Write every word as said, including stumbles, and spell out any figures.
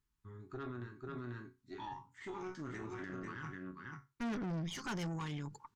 음, 그러면은, 그러면은, 이제, 어, 휴가 같은 거 내고 가려는 거야? 하려는 거야? 응, 응, 휴가 내고 가려고.